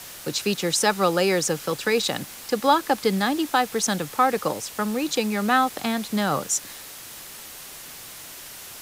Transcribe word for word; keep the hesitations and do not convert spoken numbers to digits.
which feature several layers of filtration to block up to ninety-five percent of particles from reaching your mouth and nose.